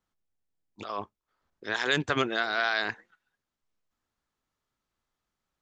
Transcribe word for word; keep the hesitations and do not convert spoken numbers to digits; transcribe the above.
اه. هل انت من آه،